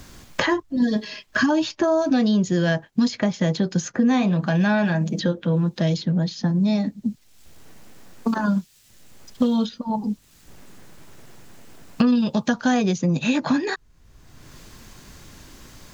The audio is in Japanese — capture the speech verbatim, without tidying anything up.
多分、買う人の人数はもしかしたらちょっと少ないのかななんてちょっと思ったりしましたね。まあ、そうそう。うん、お高いですね。え、こんな